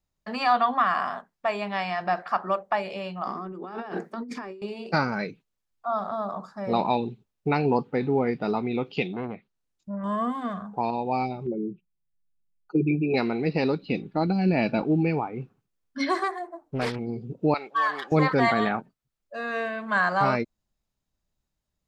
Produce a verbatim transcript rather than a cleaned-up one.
นี่เอาน้องหมาไปยังไงอะแบบขับรถไปเองเหรอหรือว่าแบบต้องใช้ใช่เออเออโอเคเราเอานั่งรถไปด้วยแต่เรามีรถเข็นด้วยอ๋อเพราะว่ามันคือจริงๆอ่ะมันไม่ใช่รถเข็นก็ได้แหละแต่อุ้มไม่ไหวมันอ้วนอ้วนอ้วนใช่ไหมเกินไปแล้วเออหมาเราใช่